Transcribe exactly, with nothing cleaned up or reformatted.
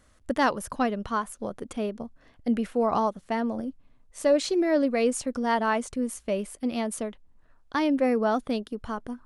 But that was quite impossible at the table, and before all the family, so she merely raised her glad eyes to his face and answered, "I am very well, thank you, Papa."